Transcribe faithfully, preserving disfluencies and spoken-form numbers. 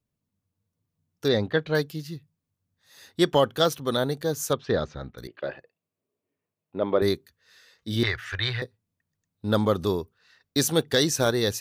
तो anchor try कीजिए। ये पॉडकास्ट बनाने का सबसे आसान तरीका है। नंबर एक, ये फ्री है। नंबर दो, इसमें कई सारे ऐसे